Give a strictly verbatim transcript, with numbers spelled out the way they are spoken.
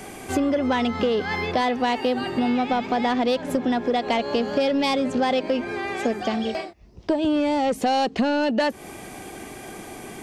Singer ਬਣ ਕੇ ਘਰ ਪਾ ਕੇ ਮੰਮਾ ਪਾਪਾ ਦਾ ਹਰੇਕ ਸੁਪਨਾ ਪੂਰਾ ਕਰਕੇ ਫਿਰ ਮੈਰਿਜ ਬਾਰੇ ਕੋਈ ਸੋਚਾਂਗੇ। ਕਈ ਐਸਾ ਥਾਂ ਦੱਸ